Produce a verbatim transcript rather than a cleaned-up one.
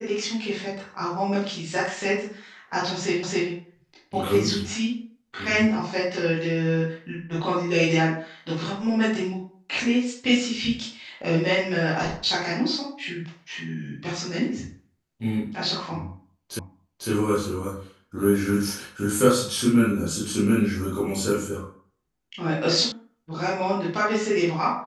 sélection qui est faite avant même qu'ils accèdent à ton C V, pour que Bah les oui. outils Mmh. prennent en fait euh, le, le candidat idéal. Donc vraiment mettre des mots-clés spécifiques, euh, même euh, à chaque annonce, hein, tu, tu personnalises Mmh. à chaque fois. C'est vrai, c'est vrai. Je vais, je, vais je vais le faire cette semaine, là. Cette semaine, je vais commencer à le faire. Ouais, euh, sur- vraiment ne pas baisser les bras.